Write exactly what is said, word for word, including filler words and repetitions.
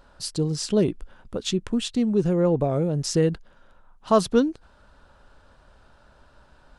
still asleep, but she pushed him with her elbow and said, "Husband?"